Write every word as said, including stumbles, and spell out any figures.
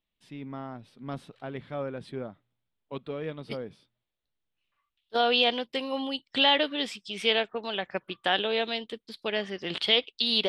sí, más, más alejado de la ciudad. ¿O todavía no Sí, sabes? todavía no tengo muy claro, pero si quisiera como la capital, obviamente, pues por hacer el check y ir